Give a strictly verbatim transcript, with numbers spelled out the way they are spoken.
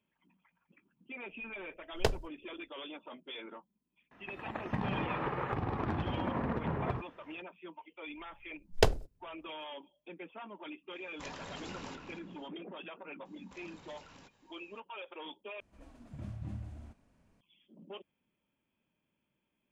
¿Qué decir del destacamento policial de Colonia San Pedro? Tiene tanta historia. Yo recuerdo también así un poquito de imagen cuando empezamos con la historia del destacamento policial en su momento allá por el dos mil cinco, con un grupo de productores.